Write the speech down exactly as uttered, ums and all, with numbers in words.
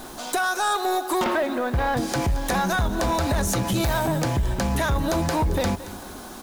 Tamu kupendwa na tamu nasikia tamu kupendwa